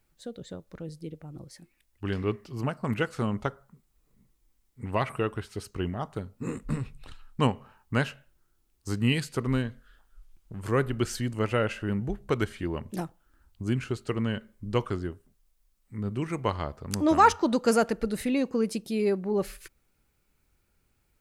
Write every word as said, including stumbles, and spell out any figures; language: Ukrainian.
Все то все пороздірібанилося. Блін, от з Майклом Джексоном так важко якось це сприймати. Ну, знаєш, з однієї сторони, вроді би світ вважає, що він був педофілом. Да. З іншої сторони, доказів не дуже багато. Ну, ну там... важко доказати педофілію, коли тільки було